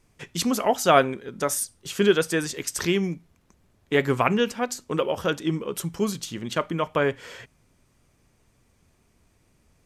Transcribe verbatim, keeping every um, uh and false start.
Ich muss auch sagen, dass ich finde, dass der sich extrem eher gewandelt hat und aber auch halt eben zum Positiven. Ich habe ihn noch bei